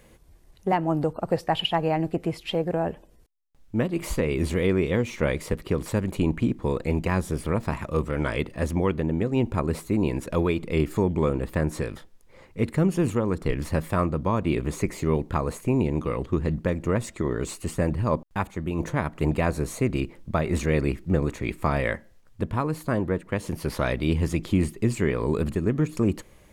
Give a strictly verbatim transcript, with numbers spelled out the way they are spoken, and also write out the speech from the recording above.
Lemondok a köztársasági elnöki tisztségről. Medics say Israeli airstrikes have killed seventeen people in Gaza's Rafah overnight as more than a million Palestinians await a full-blown offensive. It comes as relatives have found the body of a six-year-old Palestinian girl who had begged rescuers to send help after being trapped in Gaza City by Israeli military fire. The Palestine Red Crescent Society has accused Israel of deliberately